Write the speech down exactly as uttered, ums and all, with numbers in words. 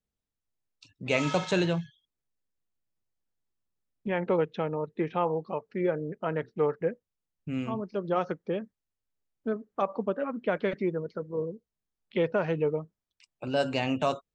गैंगटॉक चले जाओ। गैंगटॉक अच्छा नॉर्थ ईस्ट, हाँ वो काफी अनएक्सप्लोर्ड है। हाँ हम्म। मतलब जा सकते हैं। मतलब आपको पता है अब क्या क्या चीज़ है, मतलब कैसा है जगह? मतलब गैंगटॉक